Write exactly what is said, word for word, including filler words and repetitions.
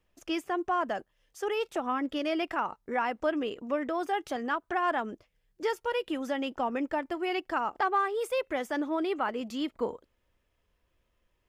के संपादक सुरेश चौहान के ने लिखा, रायपुर में बुलडोजर चलना प्रारंभ, जिस पर एक यूजर ने कमेंट करते हुए लिखा, तबाही से प्रसन्न होने वाले जीव को